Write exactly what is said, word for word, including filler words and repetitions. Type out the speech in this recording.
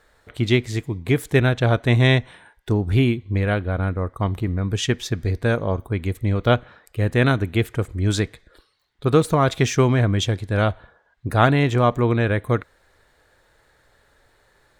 कीजिए। किसी को गिफ्ट देना चाहते हैं तो भी मेरा गाना डॉट कॉम की मेंबरशिप से बेहतर और कोई गिफ्ट नहीं होता। कहते हैं ना, द गिफ्ट ऑफ म्यूज़िक। तो दोस्तों, आज के शो में हमेशा की तरह गाने जो आप लोगों ने रिकॉर्ड